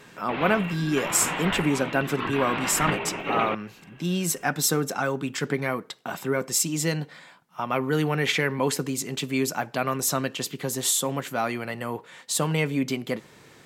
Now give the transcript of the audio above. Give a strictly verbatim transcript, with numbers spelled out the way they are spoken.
Uh, one of the interviews I've done for the B Y O B Summit. Um, these episodes I will be dripping out uh, throughout the season. Um, I really want to share most of these interviews I've done on the summit just because there's so much value, and I know so many of you didn't get